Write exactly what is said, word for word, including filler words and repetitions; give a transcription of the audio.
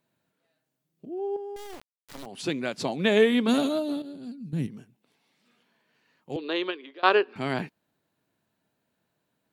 Ooh, come on, sing that song. Naaman, Naaman. Oh, Naaman, you got it? All right.